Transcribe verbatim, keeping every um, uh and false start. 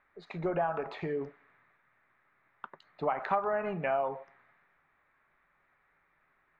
This could go down to two. Do I cover any? No.